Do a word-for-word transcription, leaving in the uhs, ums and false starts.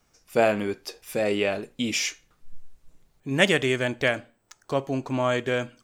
felnőtt fejjel is. Negyedévente kapunk majd